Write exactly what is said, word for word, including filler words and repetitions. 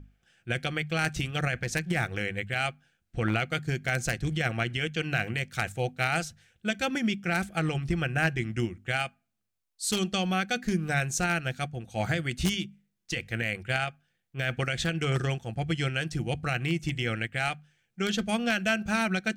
และก็ไม่กล้าทิ้งอะไรไปสักอย่างเลยนะครับผลลัพธ์ก็คือการใส่ทุกอย่างมาเยอะจนหนังเนี่ยขาดโฟกัสและก็ไม่มีกราฟอารมณ์ที่มันน่าดึงดูดครับส่วนต่อมาก็คืองานสร้างนะครับผมขอให้ไว้ที่เจ็ดคะแนนครับงานโปรดักชันโดยรวมของภาพยนตร์นั้นถือว่าปราณีตทีเดียวนะครับโดยเฉพาะงานด้านภาพและก็